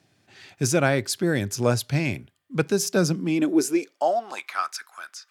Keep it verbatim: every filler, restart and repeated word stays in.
is that I experience less pain. But this doesn't mean it was the only consequence.